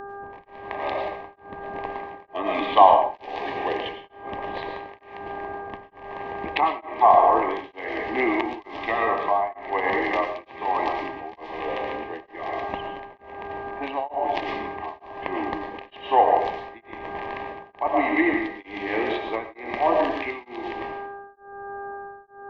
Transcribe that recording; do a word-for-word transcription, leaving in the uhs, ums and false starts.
unsolved equation. Atomic power is a new and terrifying way of destroying people and break the arms. It has always been to destroy. What we really mean is that in order to